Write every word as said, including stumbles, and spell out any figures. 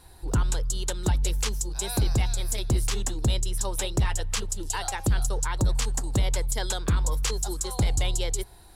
I'ma eat them like they foo-foo. Then sit back and take this doo-doo. Man, these hoes ain't got a clue-clue. I got time, so I go cuckoo. Better tell them I'm a foo-foo. This that bang, yeah, this